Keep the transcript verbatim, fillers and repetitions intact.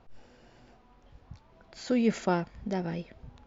цуефа давай